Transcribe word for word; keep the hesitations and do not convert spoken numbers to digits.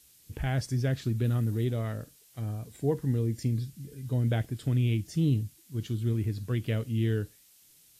past, he's actually been on the radar uh, for Premier League teams going back to twenty eighteen, which was really his breakout year